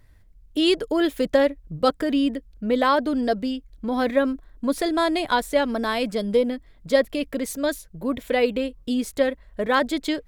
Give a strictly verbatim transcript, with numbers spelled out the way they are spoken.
ईद उल फितर, बकरईद, मिलाद उन नबी, मुहर्रम मुसलमानें आसेआ मनाए जंदे न, जद् के क्रिसमस, गुड फ्राइडे, ईस्टर राज्य च